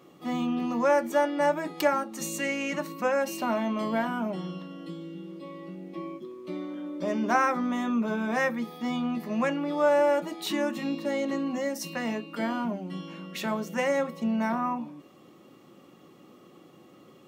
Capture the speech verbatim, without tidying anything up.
The words I never got to say the first time around. And I remember everything from when we were the children playing in this fairground. Wish I was there with you now.